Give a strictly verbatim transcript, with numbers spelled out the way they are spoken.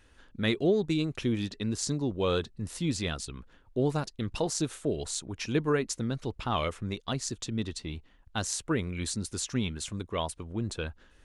may all be included in the single word enthusiasm, or that impulsive force which liberates the mental power from the ice of timidity, as spring loosens the streams from the grasp of winter.